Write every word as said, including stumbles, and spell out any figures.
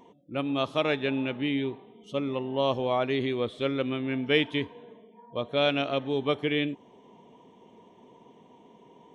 لما خرج النبي صلى الله عليه وسلم من بيته وكان أبو بكر